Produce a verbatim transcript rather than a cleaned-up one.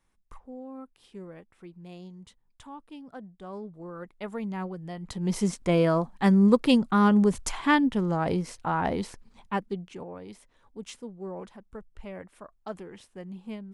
Poor curate remained, talking a dull word every now and then to Missus Dale, and looking on with tantalized eyes at the joys which the world had prepared for others than him.